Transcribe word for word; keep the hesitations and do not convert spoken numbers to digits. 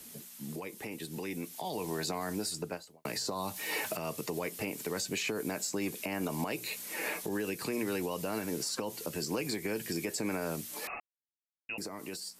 white paint just bleeding all over his arm. This is the best one I saw, uh, but the white paint for the rest of his shirt and that sleeve and the mic, really clean, really well done. I think the sculpt of his legs are good because it gets him in a... Legs aren't just